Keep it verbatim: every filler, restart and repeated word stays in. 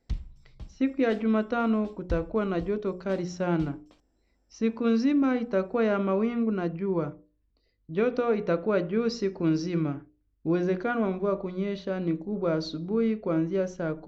Siku ya Jumatano kutakuwa na joto kali sana. Siku nzima itakuwa ya mawingu na jua. Joto itakuwa juu siku nzima. Uwezekano wa mvua kunyesha ni kubwa asubuhi kuanzia saa